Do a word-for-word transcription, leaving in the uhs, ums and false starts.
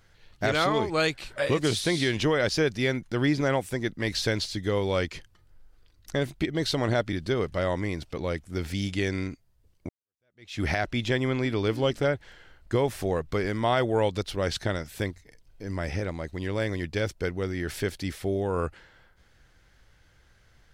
You Absolutely. know, like look, there's things you enjoy. I said at the end, the reason I don't think it makes sense to go like, and if it makes someone happy to do it, by all means, but like the vegan, that makes you happy genuinely to live like that, go for it. But in my world, that's what I kind of think in my head. I'm like, when you're laying on your deathbed, whether you're fifty-four or